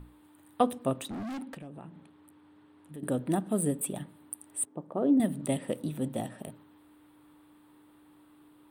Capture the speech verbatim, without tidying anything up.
Odpocznij krowa. Wygodna pozycja. Spokojne wdechy i wydechy.